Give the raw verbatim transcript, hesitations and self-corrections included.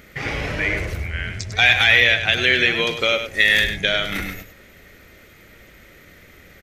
I I, uh, I literally woke up and um,